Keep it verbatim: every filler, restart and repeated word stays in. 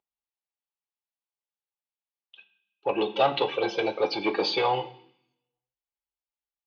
Por lo tanto ofrece la clasificación